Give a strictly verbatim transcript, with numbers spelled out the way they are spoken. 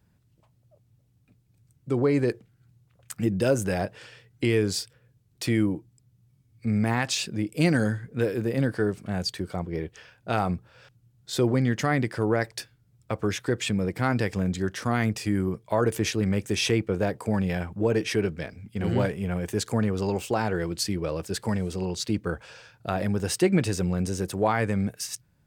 the way that it does that is to match the inner the, the inner curve. That's too complicated. Um, so when you're trying to correct a prescription with a contact lens, you're trying to artificially make the shape of that cornea what it should have been. You know, mm-hmm. what, you know, if this cornea was a little flatter, it would see well. If this cornea was a little steeper. Uh, and with astigmatism lenses, it's why them